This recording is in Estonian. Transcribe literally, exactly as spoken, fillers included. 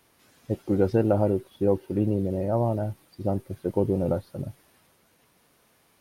Et kui ka selle harjutuse jooksul inimene ei avane, siis antakse kodune ülesanne.